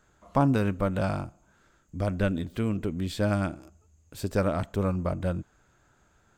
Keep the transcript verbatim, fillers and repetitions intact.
pan daripada badan itu untuk bisa secara aturan badan